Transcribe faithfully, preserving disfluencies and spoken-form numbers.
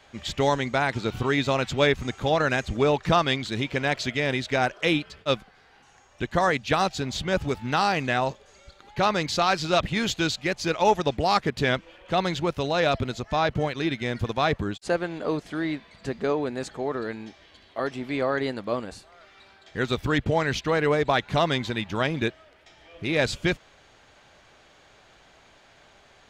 Storming back as a three's on its way from the corner, and that's Will Cummings, and he connects again. He's got eight of Dakari Johnson Smith with nine now. Cummings sizes up Hustis, gets it over the block attempt. Cummings with the layup, and it's a five-point lead again for the Vipers. seven oh three to go in this quarter, and R G V already in the bonus. Here's a three-pointer straight away by Cummings, and he drained it. He has fifty.